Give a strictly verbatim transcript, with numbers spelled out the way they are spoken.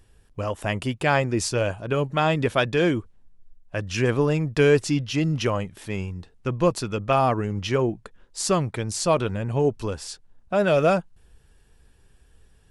Well, thank you kindly, sir. I don't mind if I do. A drivelling, dirty gin-joint fiend, the butt of the bar-room joke, sunk and sodden and hopeless. Another?